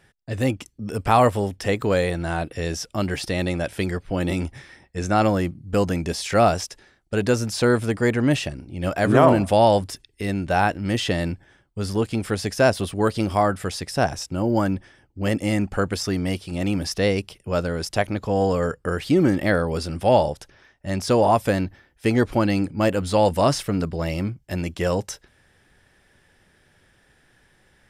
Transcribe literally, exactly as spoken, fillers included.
I think the powerful takeaway in that is understanding that finger pointing is not only building distrust, but it doesn't serve the greater mission. You know, everyone no. involved in that mission was looking for success, was working hard for success. No one went in purposely making any mistake, whether it was technical or, or human error was involved. And so often finger pointing might absolve us from the blame and the guilt,